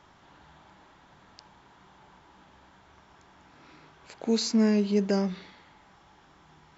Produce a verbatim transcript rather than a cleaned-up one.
вкусная еда